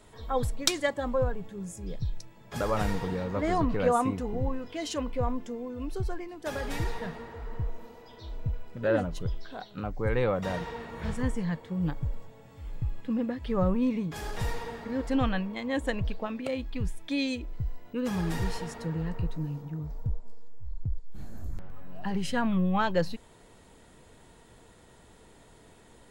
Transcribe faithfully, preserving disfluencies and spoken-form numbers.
Au sikilize hata ambao walituzia. Da bwana nikoja zako kila siku. Leo mke wa mtu huyu, kesho mke wa mtu huyu. Msoso lini utabadilika? Dada nakue, nakuelewa dada. Wazazi hatuna. Tumebaki wawili. Leo tena unaninyanyasa nikikwambia hiki usikii. Yule mwanajeshi historia yake tunaijua. Alishamuaga